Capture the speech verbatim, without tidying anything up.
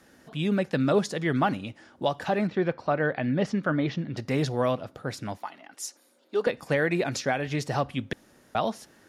you make the most of your money while cutting through the clutter and misinformation in today's world of personal finance. You'll get clarity on strategies to help you build wealth